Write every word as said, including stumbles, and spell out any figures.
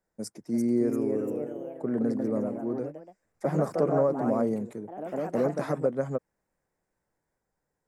ناس كتير وكل الناس بتبقى موجودة، فاحنا اخترنا وقت معين كده. فلو انت حابة ان احنا